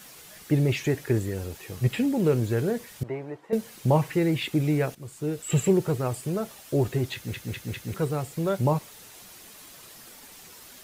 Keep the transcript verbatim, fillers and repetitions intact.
bir meşruiyet krizi yaratıyor. Bütün bunların üzerine devletin mafyayla işbirliği yapması, Susurluk kazasında ortaya çıkmış, çıkmış, çıkmış kazasında mafya